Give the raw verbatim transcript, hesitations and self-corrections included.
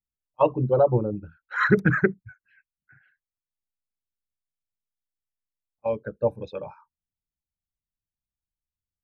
آه، كنت بالعب هولندا. آه، كانت طفرة صراحة.